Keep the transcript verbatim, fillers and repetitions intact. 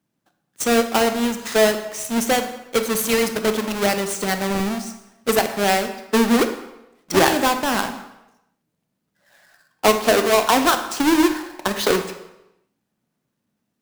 So are these books, you said it's a series, but they can be read as standalones. Is that correct? Mm-hmm. Tell yes. me about that. Okay, well, I have two, actually,